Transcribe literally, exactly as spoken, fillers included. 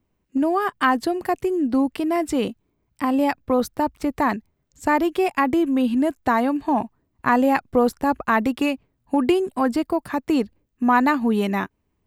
ᱱᱚᱶᱟ ᱟᱸᱡᱚᱢ ᱠᱟᱛᱮᱧ ᱫᱩᱠ ᱮᱱᱟ ᱡᱮ ᱟᱞᱮᱭᱟᱜ ᱯᱨᱚᱥᱛᱟᱵᱽ ᱪᱮᱛᱟᱱ ᱥᱟᱹᱨᱤᱜᱮ ᱟᱹᱰᱤ ᱢᱤᱱᱦᱟᱹᱛ ᱛᱟᱭᱚᱢ ᱦᱚᱸ ᱟᱞᱮᱭᱟᱜ ᱯᱨᱚᱥᱛᱟᱵᱽ ᱟᱹᱰᱤᱜᱮ ᱦᱩᱰᱤᱧ ᱚᱡᱮ ᱠᱚ ᱠᱷᱟᱹᱛᱤᱨ ᱢᱟᱱᱟ ᱦᱩᱭ ᱮᱱᱟ ᱾